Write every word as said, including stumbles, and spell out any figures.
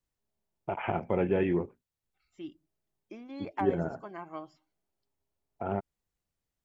Ajá, para allá iba. Sí. Y a veces Ya. con arroz.